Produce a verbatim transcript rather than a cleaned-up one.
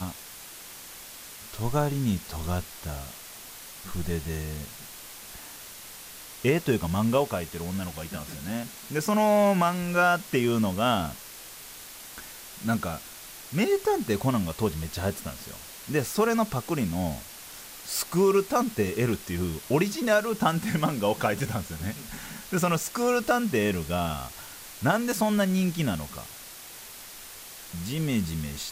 尖りに尖った筆で絵というか漫画を描いてる女の子がいたんですよね。でその漫画っていうのがなんか名探偵コナンが当時めっちゃ流行ってたんですよ。でそれのパクリのスクール探偵 L っていうオリジナル探偵漫画を描いてたんですよね。でそのスクール探偵 L がなんでそんな人気なのか、ジメジメし